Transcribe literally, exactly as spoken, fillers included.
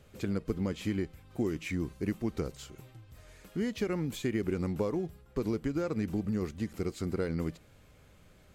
подмочили кое-чью репутацию. Вечером в Серебряном Бару под лапидарный бубнёж диктора Центрального